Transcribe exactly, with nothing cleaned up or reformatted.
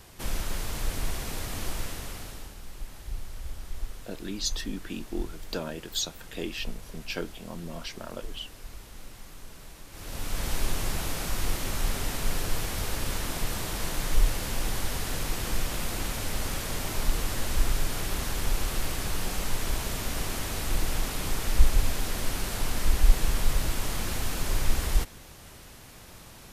At least two people have died of suffocation from choking on marshmallows.